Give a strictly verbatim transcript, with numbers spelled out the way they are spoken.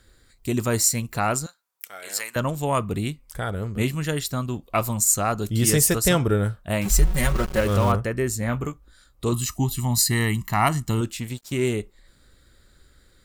que ele vai ser em casa. Ah, Eles é. ainda não vão abrir. Caramba. Mesmo já estando avançado aqui. Isso em situação... setembro, né? É, em setembro até. Uhum. Então, até dezembro, todos os cursos vão ser em casa. Então, eu tive que